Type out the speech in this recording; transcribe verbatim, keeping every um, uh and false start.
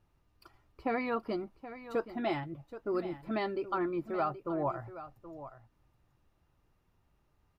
Teryokin took command, who would command the army throughout the war.